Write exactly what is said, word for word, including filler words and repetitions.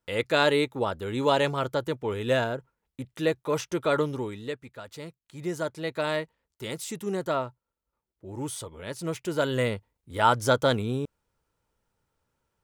एकार एक वादळी वारें मारता तें पळयल्यार इतले कश्ट काडून रोयिल्ल्या पिकाचें कितें जातलें काय तेंच चिंतून येता. पोरूं सगळेंच नश्ट जाल्लें याद जाता न्ही.